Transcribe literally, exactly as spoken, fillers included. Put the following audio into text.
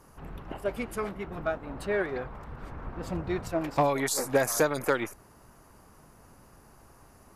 So I keep telling people about the interior. There's some dude selling. Oh, you're that's seven thirty.